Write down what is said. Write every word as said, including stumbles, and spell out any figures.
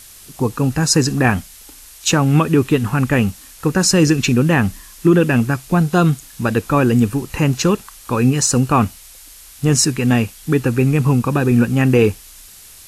của công tác xây dựng Đảng. Trong mọi điều kiện hoàn cảnh, công tác xây dựng chỉnh đốn Đảng luôn được Đảng ta quan tâm và được coi là nhiệm vụ then chốt có ý nghĩa sống còn. Nhân sự kiện này, biên tập viên Nghiêm Hùng có bài bình luận nhan đề